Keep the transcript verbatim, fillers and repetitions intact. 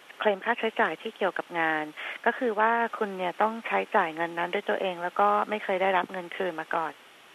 เคลมค่าใช้จ่ายที่เกี่ยวกับงานก็คือว่าคุณเนี่ยต้องใช้จ่ายเงินนั้นด้วยตัวเองแล้วก็ไม่เคยได้รับเงินคืนมาก่อน